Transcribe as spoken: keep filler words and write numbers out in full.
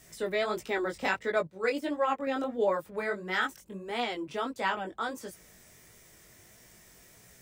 Surveillance cameras captured a brazen robbery on the wharf where masked men jumped out on unsuspecting